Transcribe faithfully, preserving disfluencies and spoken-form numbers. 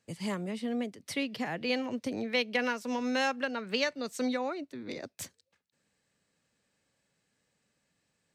ett hem. Jag känner mig inte trygg här. Det är någonting i väggarna som om möblerna vet något som jag inte vet.